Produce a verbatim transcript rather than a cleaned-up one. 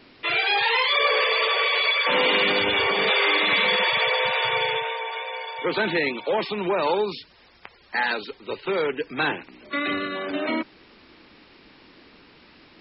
Presenting Orson Welles as the Third Man.